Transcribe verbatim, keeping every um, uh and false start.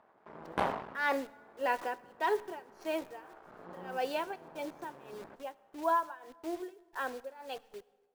En la capital francesa treballava intensament i actuava en públic amb gran èxit.